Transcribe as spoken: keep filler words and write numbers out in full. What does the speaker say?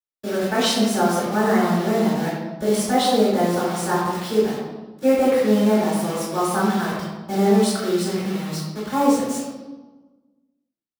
They refreshed themselves at one island or another, but especially at those on the south of Cuba. Here they cleaned their vessels while some hunt, and others cruise in canoes for prizes.